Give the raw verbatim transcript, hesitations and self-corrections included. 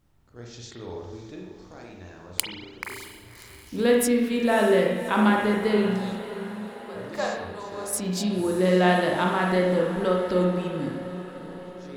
Gleti vila le amadede yi. Si dzi wole la le amadede blɔtɔ gbi me.